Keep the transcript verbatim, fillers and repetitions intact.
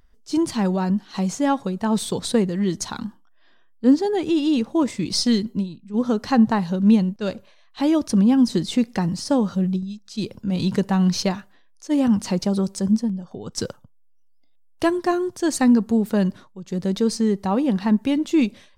精彩完还是要回到琐碎的日常。人生的意义或许是你如何看待和面对，还有怎么样子去感受和理解每一个当下，这样才叫做真正的活着。刚刚这三个部分，我觉得就是导演和编剧